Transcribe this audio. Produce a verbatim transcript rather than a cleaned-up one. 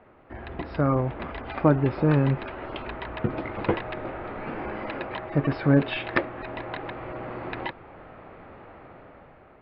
So plug this in, hit the switch,